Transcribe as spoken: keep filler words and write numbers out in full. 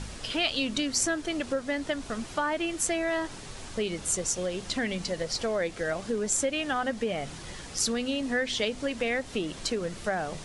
Can't you do something to prevent them from fighting, Sarah? Pleaded Cicely, turning to the Story Girl, who was sitting on a bin, swinging her shapely bare feet to and fro.